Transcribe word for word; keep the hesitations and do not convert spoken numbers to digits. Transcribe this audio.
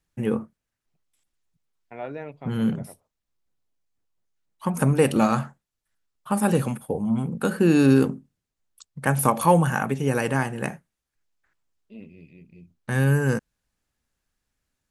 อยู่แล้วเรื่องควาอืมสำเร็จล่ะครับความสำเร็จเหรอความสำเร็จของผมก็คือการสอบเข้ามหาวิทยาลัยได้นี่แหละอืมอืมอืมอืมเออ